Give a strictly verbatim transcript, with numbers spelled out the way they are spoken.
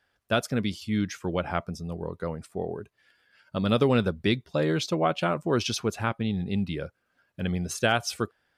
That's going to be huge for what happens in the world going forward. Um, another one of the big players to watch out for is just what's happening in India. And I mean, the stats for